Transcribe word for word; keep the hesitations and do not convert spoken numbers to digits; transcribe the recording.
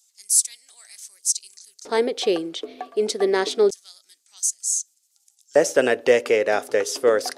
and strengthen our efforts to include climate change into the national development process. Less than a decade after its first